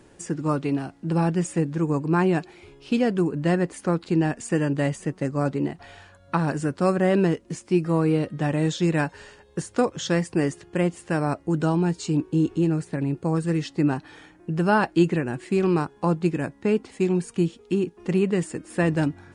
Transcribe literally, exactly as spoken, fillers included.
godina, dvadeset drugog maja hiljadu devetsto sedamdesete. godine, a za to vreme stigao je da režira sto šesnaest predstava u domaćim i inostranim pozorištima, dva igrana filma, odigra pet filmskih i trideset sedam